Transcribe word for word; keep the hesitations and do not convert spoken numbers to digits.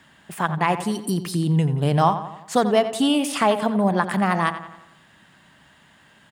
ฟังได้ที่ อี พี หนึ่งเลยเนาะส่วนเว็บที่ใช้คำนวณลัคนารัตน์